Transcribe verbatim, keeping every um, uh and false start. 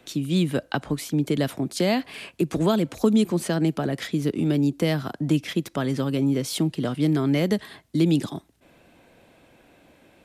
qui vivent à proximité de la frontière et pour voir les premiers concernés par la crise humanitaire décrite par les organisations qui leur viennent en aide, les migrants.